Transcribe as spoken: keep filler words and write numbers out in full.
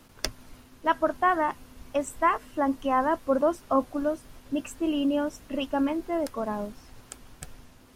La portada está flanqueada por dos óculos mixtilíneos ricamente decorados.